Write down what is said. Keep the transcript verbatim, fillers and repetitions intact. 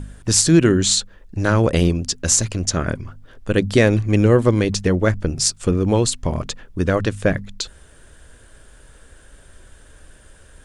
The suitors now aimed a second time, but again Minerva made their weapons, for the most part, without effect.